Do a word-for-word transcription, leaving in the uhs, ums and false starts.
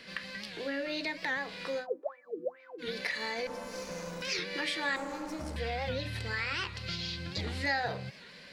worried about global because Marshall Islands is very flat. The